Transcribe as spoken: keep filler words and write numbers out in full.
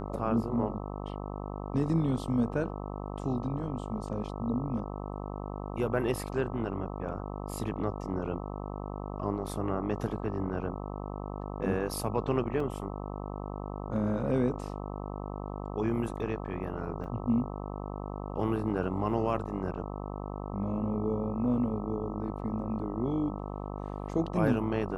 tarzım o. Ne dinliyorsun metal? Tool dinliyor musun mesela, hiç dinledin mi? Ya ben eskileri dinlerim hep ya. Slipknot dinlerim. Ondan sonra Metallica dinlerim. Ee, Sabaton'u biliyor musun? Ee, evet. Oyun müzikleri yapıyor genelde. Hı hı. Onu dinlerim. Manowar dinlerim. Manowar, Manowar, Living on the Roof. Çok dinledim. Iron Maiden.